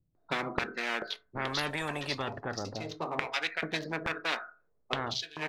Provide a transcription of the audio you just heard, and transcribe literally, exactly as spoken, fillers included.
काम करते हैं आज। हाँ, मैं भी उन्हीं की बात कर रहा था। इस चीज़ को हम हमारे कंट्रीज़ में करता है और दूसरी